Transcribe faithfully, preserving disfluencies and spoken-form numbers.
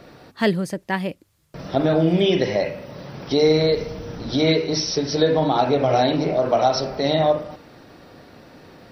हल हो सकता है। हमें उम्मीद है कि ये इस सिलसिले को हम आगे बढ़ाएंगे और बढ़ा सकते हैं और